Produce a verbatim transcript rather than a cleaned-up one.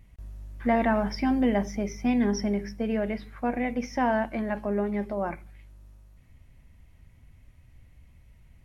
La grabación de las escenas en exteriores fue realizada en la Colonia Tovar.